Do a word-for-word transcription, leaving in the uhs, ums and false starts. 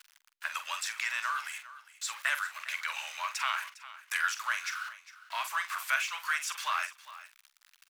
And the ones who get in early, so everyone can go home on time. There's Grainger, offering professional-grade supplies